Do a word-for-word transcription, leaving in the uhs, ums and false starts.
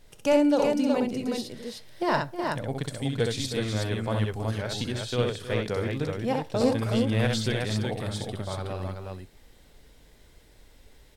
kende op die manier. Dus, dus, ja, ja. ja, ook het feedback systeem van je progressie is vrij duidelijk. Ja, dat is een lineair stuk en ook een stukje parallel.